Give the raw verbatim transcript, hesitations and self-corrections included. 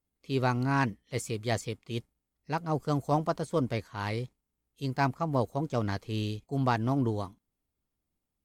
ที่ว่างงานและเสพยาเสพติดลักเอาเครื่องของปัตตะส่วนไปขายอิงตามคำเว้าของเจ้าหน้าที่กลุ่มบ้านน้องหลวง